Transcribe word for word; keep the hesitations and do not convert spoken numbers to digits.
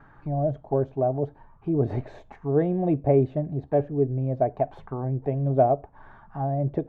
you know, his course levels. He was extremely patient, especially with me as I kept screwing things up, uh, and took